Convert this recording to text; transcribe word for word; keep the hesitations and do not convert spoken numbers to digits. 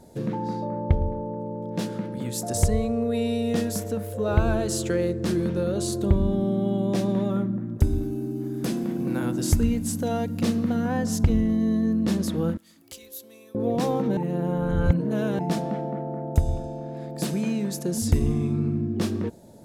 We used to sing, we used to fly straight through the storm. Now the sleet stuck in my skin is what keeps me warm at night. Cause we used to sing